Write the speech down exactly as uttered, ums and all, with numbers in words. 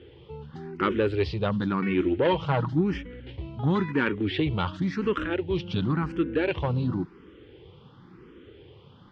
قبل از رسیدن به لانه روباه خرگوش گرگ در گوشه مخفی شد و خرگوش جلو رفت و در خانه رو